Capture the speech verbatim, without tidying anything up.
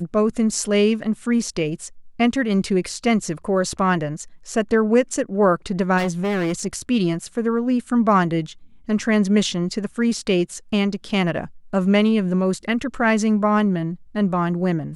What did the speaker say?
both in slave and free states, entered into extensive correspondence, set their wits at work to devise various expedients for the relief from bondage and transmission to the free states and to Canada of many of the most enterprising bondmen and bondwomen.